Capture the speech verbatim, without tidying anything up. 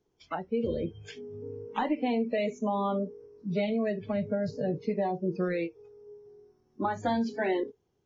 bipedally. I became Faith's mom January the twenty-first of two thousand three. My son's friend